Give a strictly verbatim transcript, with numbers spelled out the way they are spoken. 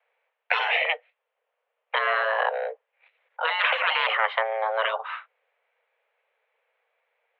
قول لي فيه ليه عشان نروح.